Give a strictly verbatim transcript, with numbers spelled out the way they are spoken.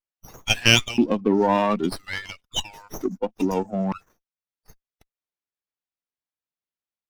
The handle of the rod is made of carved buffalo horn.